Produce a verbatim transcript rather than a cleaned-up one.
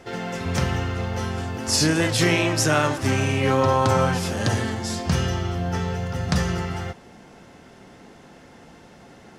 to the dreams of the orphan.